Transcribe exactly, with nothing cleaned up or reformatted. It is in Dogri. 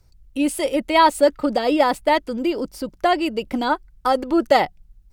इस इतिहासक खुदाई आस्तै तुं'दी उत्सुकता गी दिक्खना अद्भुत ऐ!